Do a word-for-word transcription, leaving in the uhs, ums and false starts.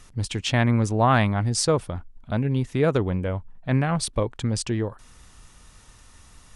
Mister Channing was lying on his sofa, underneath the other window, and now spoke to Mister York.